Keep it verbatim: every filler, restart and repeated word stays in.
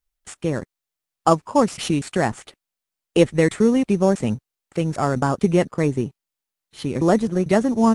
Scare. Of course she's stressed. If they're truly divorcing, things are about to get crazy. She allegedly doesn't want